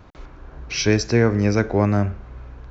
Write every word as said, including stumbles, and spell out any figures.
шестеро вне закона